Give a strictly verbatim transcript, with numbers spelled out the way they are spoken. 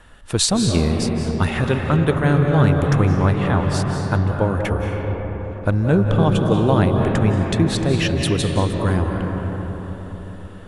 For some years, I had an underground line between my house and laboratory, and no part of the line between the two stations was above ground.